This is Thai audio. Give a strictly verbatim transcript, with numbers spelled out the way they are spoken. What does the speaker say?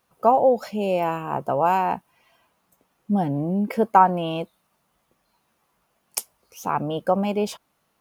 ก็โอเคอะค่ะ แต่ว่า เหมือน คือตอนนี้ สามีก็ไม่ได้ ช